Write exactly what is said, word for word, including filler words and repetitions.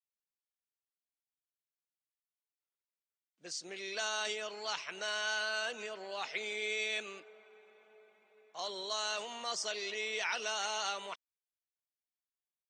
بسم الله الرحمن الرحيم. اللهم صل على محمد